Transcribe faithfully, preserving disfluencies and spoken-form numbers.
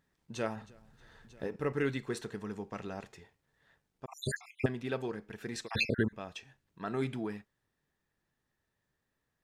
Già, è proprio di questo che volevo parlarti. Parlami di lavoro e preferisco lasciarlo in pace, ma noi due